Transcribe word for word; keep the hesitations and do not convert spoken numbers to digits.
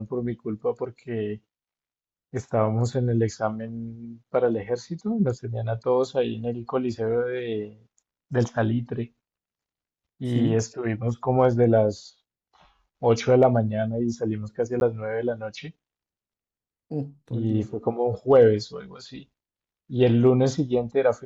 por mi culpa porque estábamos en el examen para el ejército, nos tenían a todos ahí en el Coliseo de, del Salitre y Sí. estuvimos como desde las ocho de la mañana y salimos casi a las nueve de la noche Oh, por y Dios. fue como un jueves o algo así. Y el lunes siguiente era